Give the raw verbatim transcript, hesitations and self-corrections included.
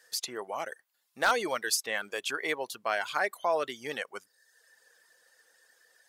to your water. Now you understand that you're able to buy a high-quality unit with